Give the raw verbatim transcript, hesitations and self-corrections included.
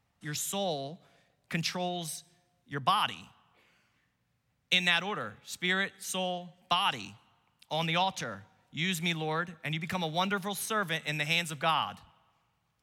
Your soul controls your body in that order. Spirit, soul, body on the altar. Use me, Lord, and you become a wonderful servant in the hands of God.